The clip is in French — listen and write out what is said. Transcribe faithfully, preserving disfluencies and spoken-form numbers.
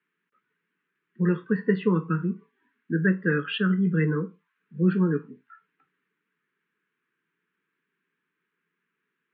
Pour leurs prestations à Paris, le batteur Charlie Brennan rejoint le groupe.